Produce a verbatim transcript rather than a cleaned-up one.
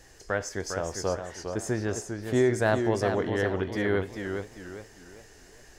express yourself. So this is just a few examples of what you're able to do.